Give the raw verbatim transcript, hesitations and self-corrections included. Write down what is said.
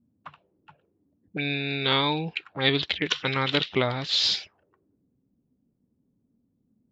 Now I will create another class.